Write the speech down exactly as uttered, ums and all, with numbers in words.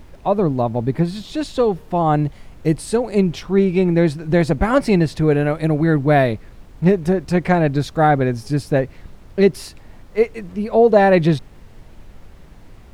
other level because it's just so fun. It's so intriguing. There's there's a bounciness to it in a, in a weird way. To, to kind of describe it, it's just that it's it, it, the old adage is